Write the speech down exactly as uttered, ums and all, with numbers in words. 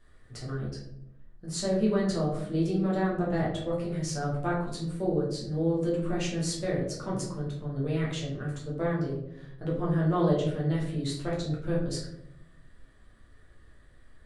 tonight. And so he went off, leading Madame Babette working herself backwards and forwards in all the depression of spirits consequent upon the reaction after the brandy, and upon her knowledge of her nephew's threatened purpose.